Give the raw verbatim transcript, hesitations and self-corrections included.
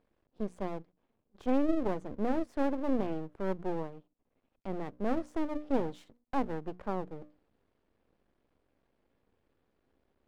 He said Jamie wasn't no sort of a name for a boy, and that no son of his should ever be called it.